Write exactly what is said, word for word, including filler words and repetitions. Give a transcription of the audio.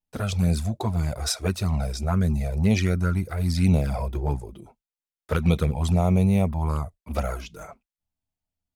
Dražné zvukové a svetelné znamenia nežiadali aj z iného dôvodu. Predmetom oznámenia bola vražda.